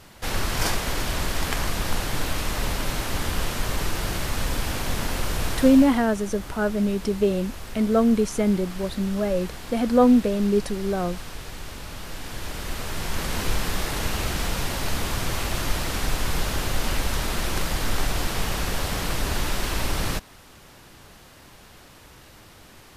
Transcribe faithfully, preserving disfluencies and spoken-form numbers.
Between the houses of Parvenu Devine and long descended Wotton Wade there had long been little love.